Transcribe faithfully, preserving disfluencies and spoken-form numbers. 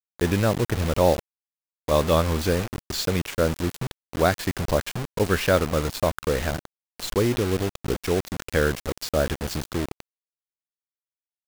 They did not look at him at all, while Don Jose, with his semi-translucent, waxy complexion, overshadowed by the soft grey hat, swayed a little to the jolt of the carriage outside of Missus Gould.